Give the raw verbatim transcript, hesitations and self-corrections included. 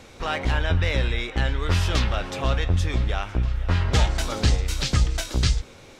Like Annabelle and Rushumba taught it to ya. Walk for me.